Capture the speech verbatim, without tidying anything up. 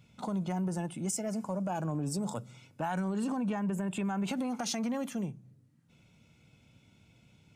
کنی گند بزنی تو یه سری از این کارا برنامه‌ریزی میخواد. برنامه‌ریزی کنی گند بزنی توی مملکت، این قشنگی نمیتونی.